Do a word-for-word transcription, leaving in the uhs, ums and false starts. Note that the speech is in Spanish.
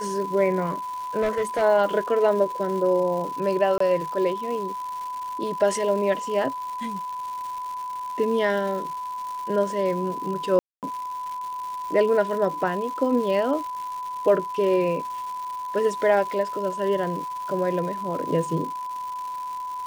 Pues, bueno, nos estaba recordando cuando me gradué del colegio y, y pasé a la universidad. Tenía, no sé, mu- mucho, de alguna forma, pánico, miedo, porque pues esperaba que las cosas salieran como de lo mejor y así.